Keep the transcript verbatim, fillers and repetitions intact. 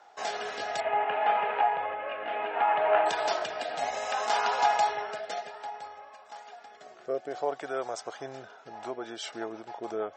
په پېښور کې د ماسپښین دوه بجې شوې. اورېدونکو د